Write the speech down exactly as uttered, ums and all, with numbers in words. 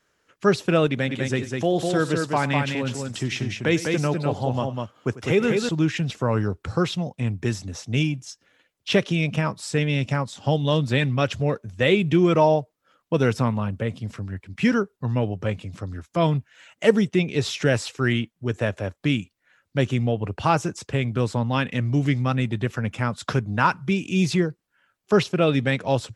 First Fidelity Bank is a full-service financial institution based in Oklahoma with tailored solutions for all your personal and business needs. Checking accounts, saving accounts, home loans, and much more. They do it all. Whether it's online banking from your computer or mobile banking from your phone, everything is stress-free with F F B. Making mobile deposits, paying bills online, and moving money to different accounts could not be easier. First Fidelity Bank also